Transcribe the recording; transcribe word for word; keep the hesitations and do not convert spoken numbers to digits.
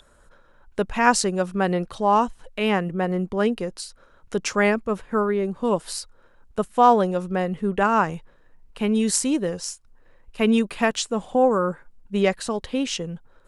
The passing of men in cloth and men in blankets, the tramp of hurrying hoofs, the falling of men who die. Can you see this? Can you catch the horror, the exultation,